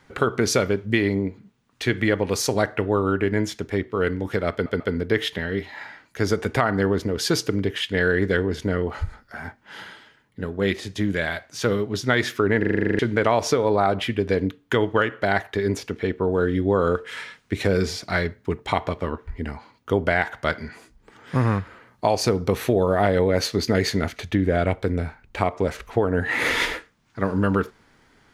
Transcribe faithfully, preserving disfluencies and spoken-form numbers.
purpose of it being to be able to select a word in Instapaper and look it up in, in the dictionary. Because at the time there was no system dictionary, there was no uh, you know, way to do that. So it was nice for an integration that also allowed you to then go right back to Instapaper where you were, because I would pop up a, you know, go back button. Mm-hmm. Also, before iOS was nice enough to do that up in the top left corner. I don't remember